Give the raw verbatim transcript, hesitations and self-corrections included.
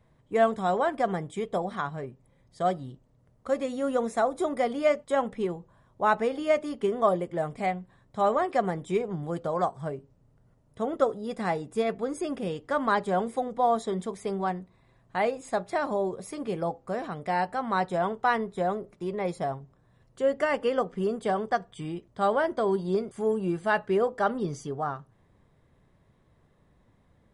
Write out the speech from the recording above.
讓台灣嘅民主倒下去。所以佢哋要用手中嘅呢一張票，話俾呢一啲境外力量聽，台灣嘅民主唔會倒落去。統獨議題借本星期金馬獎風波迅速升溫，喺十七號星期六舉行嘅金馬獎頒獎典禮上，最佳紀錄片獎得主台灣導演傅餘發表感言時話：